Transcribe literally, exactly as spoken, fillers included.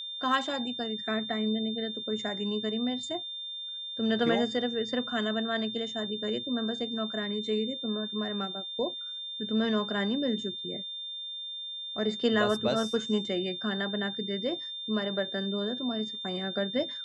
कहाँ शादी करी, कहाँ टाइम देने के लिए तो कोई शादी नहीं करी मेरे से। तुमने तो मेरे क्यों? से सिर्फ सिर्फ खाना बनवाने के लिए शादी करी। तुम्हें बस एक नौकरानी चाहिए थी, तुम्हें और तुम्हारे माँ बाप को, तो तुम्हें नौकरानी मिल चुकी है। और इसके अलावा बस तुम्हें और बस। कुछ नहीं चाहिए। खाना बना के दे दे, तुम्हारे बर्तन धो दे, तुम्हारी सफाइयां कर दे,